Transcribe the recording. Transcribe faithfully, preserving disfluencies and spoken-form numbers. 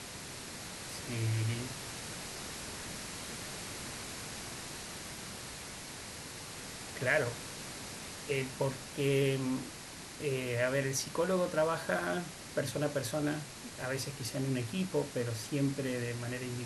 Sí. Claro, eh, porque, mm, eh, a ver, el psicólogo trabaja persona a persona, a veces quizá en un equipo, pero siempre de manera individual.